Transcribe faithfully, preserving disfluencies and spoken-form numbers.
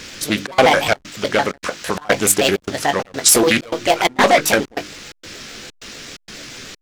So we've got to have the governor provide this data to the federal government so we don't get another template